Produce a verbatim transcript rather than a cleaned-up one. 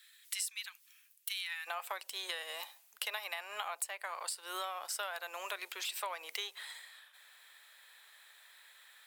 det smitter. Det er, når folk de øh, kender hinanden og tagger og så videre, og så er der nogen, der lige pludselig får en idé.